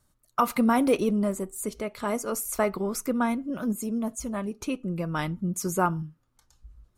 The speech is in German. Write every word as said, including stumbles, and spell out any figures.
Auf Gemeindeebene setzt sich der Kreis aus zwei Großgemeinden und sieben Nationalitätengemeinden zusammen.